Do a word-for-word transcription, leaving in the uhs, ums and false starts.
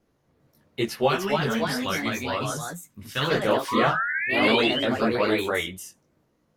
It's widely known Slogans was, in Philadelphia, nearly everybody reads.